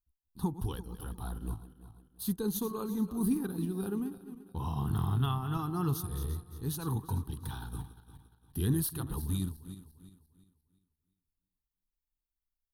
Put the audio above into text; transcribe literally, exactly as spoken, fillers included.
No puedo atraparlo. Si tan solo alguien pudiera ayudarme. Oh, no, no, no, no lo sé. Es algo complicado. Tienes que aplaudir